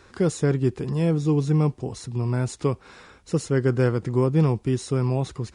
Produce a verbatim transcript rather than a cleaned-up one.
K. Sergij Tenjev zauzima posebno mesto. Sa svega devet godina upisuje Moskovski